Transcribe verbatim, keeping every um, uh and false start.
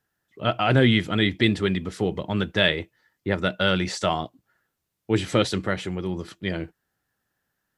I know you've I know you've been to Indy before, but on the day you have that early start. What was your first impression with all the, you know,